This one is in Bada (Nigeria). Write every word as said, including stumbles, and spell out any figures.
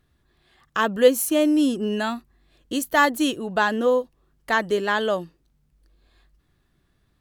Ablesieni nno e study ubano kadelalom